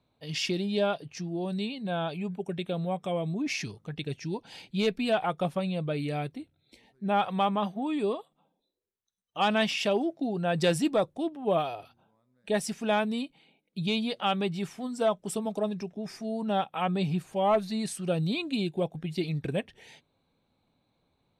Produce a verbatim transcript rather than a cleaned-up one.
sheria chuoni na yupo katika mwaka wa mwisho katika chuo, ye pia akafanya baiati. Na mama huyo ana shauku na jaziba kubwa kiasi fulani. Yeye amejifunza kusoma Qur'an tukufu na amehifadhi sura nyingi kwa kupitia internet.